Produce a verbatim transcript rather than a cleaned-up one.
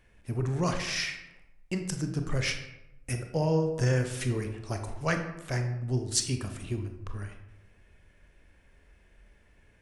It would rush into the depression in all their fury like white-fanged wolves eager for human prey.